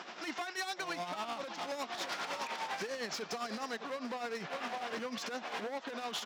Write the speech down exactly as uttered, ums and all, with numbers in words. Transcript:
He found the angle, he can't, but it's blocked. It's a dynamic run by the, by the youngster. Walker now